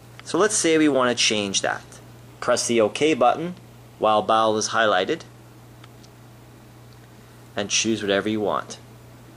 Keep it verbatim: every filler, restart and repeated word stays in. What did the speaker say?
So let's say we want to change that. Press the OK button while Bowel is highlighted and choose whatever you want.